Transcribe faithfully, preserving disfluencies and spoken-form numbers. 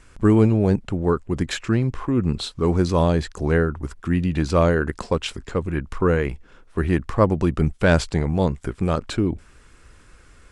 Bruin went to work with extreme prudence, though his eyes glared with greedy desire to clutch the coveted prey, for he had probably been fasting a month, if not two.